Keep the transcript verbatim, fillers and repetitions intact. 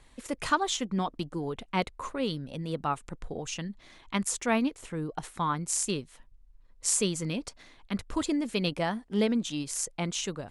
If the colour should not be good, add cream in the above proportion and strain it through a fine sieve. Season it and put in the vinegar, lemon juice and sugar.